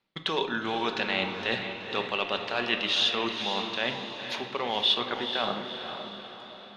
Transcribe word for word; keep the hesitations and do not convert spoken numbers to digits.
Venuto luogotenente, dopo la battaglia di South Mountain fu promosso capitano.